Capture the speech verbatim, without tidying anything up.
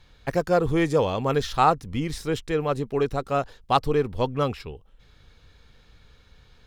একাকার হয়ে যাওয়া মানে সাত বীরশ্রেষ্ঠের মাঝে পড়ে থাকা পাথরের ভগ্নাংশ